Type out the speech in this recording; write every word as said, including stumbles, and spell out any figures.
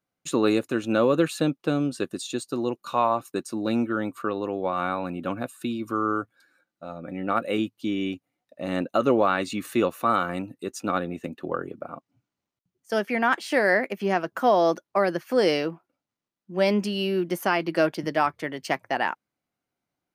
Usually, if there's no other symptoms, if it's just a little cough that's lingering for a little while and you don't have fever, um, and you're not achy, and otherwise you feel fine, it's not anything to worry about. So if you're not sure if you have a cold or the flu, when do you decide to go to the doctor to check that out?